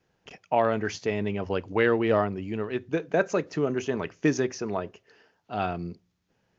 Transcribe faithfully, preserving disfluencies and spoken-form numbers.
our understanding of like where we are in the universe. It, th- that's like to understand like physics and like um,